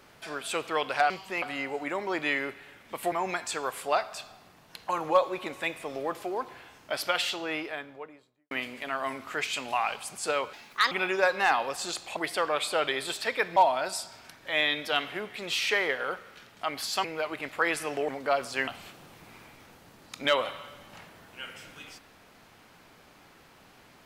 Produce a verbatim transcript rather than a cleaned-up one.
We're so thrilled to have you. What we normally do before a moment to reflect on what we can thank the Lord for, especially and what He's doing in our own Christian lives. And so I'm going to do that now. Let's just, before we start our study, is just take a pause, and um, who can share um, something that we can praise the Lord when God's doing? Noah.